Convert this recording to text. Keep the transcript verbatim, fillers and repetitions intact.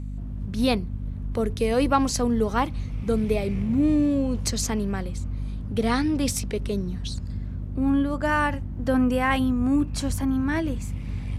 Bien, porque hoy vamos a un lugar donde hay muchos animales, grandes y pequeños. ¿Un lugar donde hay muchos animales?